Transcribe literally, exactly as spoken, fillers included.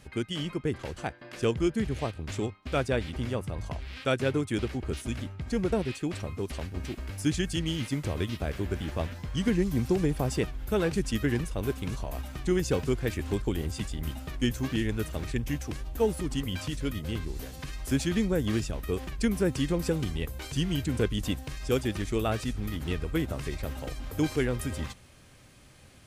哥第一个被淘汰，小哥对着话筒说：“大家一定要藏好。”大家都觉得不可思议，这么大的球场都藏不住。此时吉米已经找了一百多个地方，一个人影都没发现。看来这几个人藏得挺好啊。这位小哥开始偷偷联系吉米，给出别人的藏身之处，告诉吉米汽车里面有人。此时另外一位小哥正在集装箱里面，吉米正在逼近。小姐姐说垃圾桶里面的味道贼上头，都快让自己